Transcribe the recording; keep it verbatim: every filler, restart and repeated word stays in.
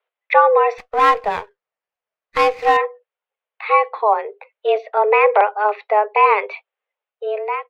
Drummer's brother, Ezra Tackett, is a member of the band Electric